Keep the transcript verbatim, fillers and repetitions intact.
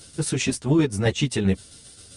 Существует значительный